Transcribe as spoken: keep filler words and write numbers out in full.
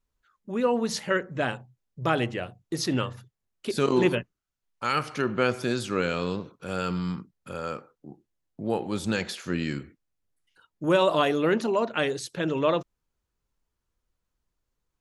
We always heard that, Baleja, it's enough. Keep, so leave it. After Beth Israel, um, uh, what was next for you? Well, I learned a lot. I spent a lot of